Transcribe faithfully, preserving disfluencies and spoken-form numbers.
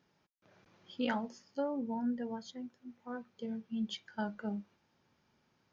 He also won the Washington Park Derby in Chicago.